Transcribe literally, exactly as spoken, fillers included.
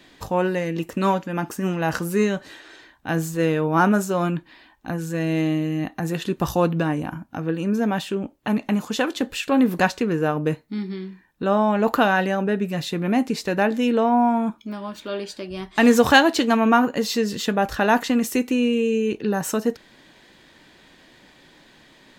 יכול לקנות ומקסימום להחזיר, אז, או אמזון, אז, אז יש לי פחות בעיה. אבל אם זה משהו, אני, אני חושבת שפשוט לא נפגשתי בזה הרבה. Mm-hmm. לא, לא קרה לי הרבה, בגלל שבאמת השתדלתי לא... מראש לא להשתגע. אני זוכרת שגם אמר, ש, שבהתחלה כשניסיתי לעשות את...